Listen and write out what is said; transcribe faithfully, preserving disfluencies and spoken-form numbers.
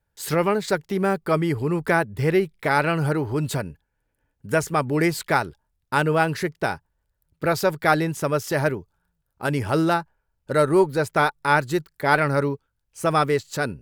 श्रवणशक्तिमा कमी हुनुका धेरै कारणहरू हुन्छन्, जसमा बुढेसकाल, आनुवांशिकता, प्रसवकालीन समस्याहरू अनि हल्ला र रोग जस्ता आर्जित कारणहरू समावेश छन्।